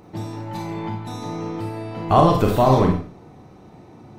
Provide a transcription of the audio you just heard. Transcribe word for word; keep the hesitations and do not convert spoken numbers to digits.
All of the following